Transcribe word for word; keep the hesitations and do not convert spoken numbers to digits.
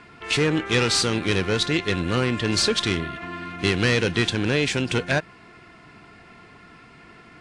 Kim Il-sung University in nineteen sixty. He made a determination to add